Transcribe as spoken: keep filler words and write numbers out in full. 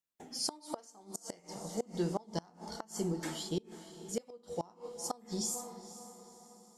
cent soixante-sept route de Vanda, tracé modifié, zéro trois, cent dix